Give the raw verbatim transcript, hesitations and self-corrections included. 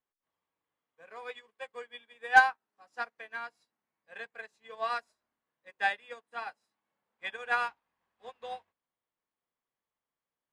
Berrogei urteko ibilbidea, jazarpenaz, errepresioaz eta heriotzaz, gerora ondo